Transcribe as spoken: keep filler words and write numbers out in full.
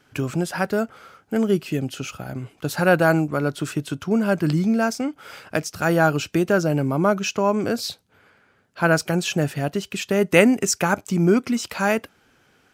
Bedürfnis hatte, einen Requiem zu schreiben. Das hat er dann, weil er zu viel zu tun hatte, liegen lassen. Als drei Jahre später seine Mama gestorben ist, hat er es ganz schnell fertiggestellt, denn es gab die Möglichkeit,